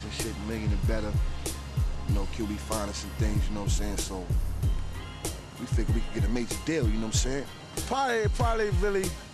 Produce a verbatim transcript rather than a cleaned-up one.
and shit, million and better. You know, Q B finest and things, you know what I'm saying? So we figured we could get a major deal, you know what I'm saying? Probably, probably really